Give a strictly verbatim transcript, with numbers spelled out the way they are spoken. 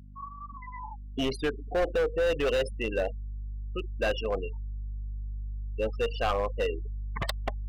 Il se contentait de rester là toute la journée, dans ses charentaises.